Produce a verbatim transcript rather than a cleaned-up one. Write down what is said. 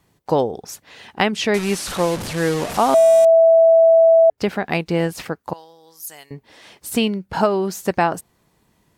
goals. I'm sure you scrolled through all different ideas for goals and seen posts about